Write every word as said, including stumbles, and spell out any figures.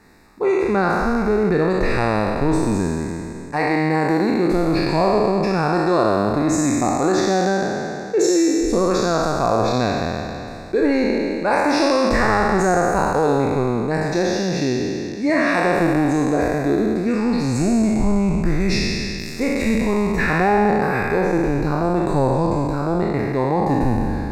با یک معمولی داریم به نام تمرکز تو زندگی. اگه نداری لطفا روش کار بکن، چون همه دارن. تو یه سری فعالش کردن، یه سری سراغش نرفتن فعالش نکردن. ببینید وقتی شما این تمرکز رو فعال میکنید نتیجهش چی میشه؟ یه هدف بزرگ وقتی دارید دیگه روش زوم میکنید، بهش فکر میکنید، تمام اهدافتون، تمام کارهاتون، تمام اقداماتتون